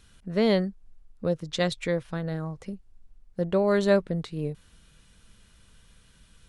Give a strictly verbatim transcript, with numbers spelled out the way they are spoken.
Then, with a gesture of finality, the door is open to you.